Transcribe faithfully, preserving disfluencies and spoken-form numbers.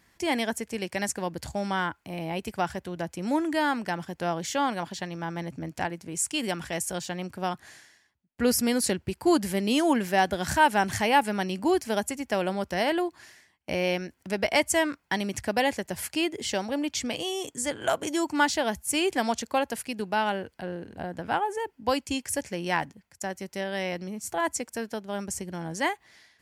אני רציתי להיכנס כבר בתחום, הייתי כבר אחרי תעודת אימון גם, גם אחרי תואר ראשון, גם אחרי שאני מאמנת מנטלית ועסקית, גם אחרי עשר שנים כבר פלוס מינוס של פיקוד וניהול והדרכה והנחיה ומנהיגות, ורציתי את העולמות האלו, ובעצם אני מתקבלת לתפקיד שאומרים לי, תשמעי, זה לא בדיוק מה שרצית, למרות שכל התפקיד דובר על, על, על הדבר הזה, בואי תהי קצת ליד, קצת יותר אדמיניסטרציה, קצת יותר דברים בסגנון הזה,